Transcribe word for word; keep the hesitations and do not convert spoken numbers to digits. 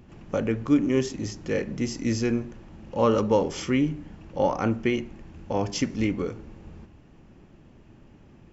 but the good news is that this isn't all about free or unpaid or cheap labour